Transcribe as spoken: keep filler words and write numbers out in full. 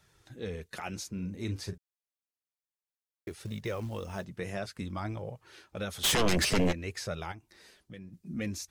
øh, grænsen ind til, fordi det område har de behersket i mange år, og der er forsyningslinjen ikke så lang. Men, men